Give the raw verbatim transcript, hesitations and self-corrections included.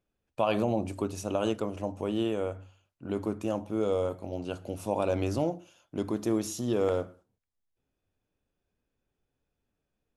Par exemple, donc, du côté salarié, comme je l'employais, euh, le côté un peu, euh, comment dire, confort à la maison, le côté aussi, euh,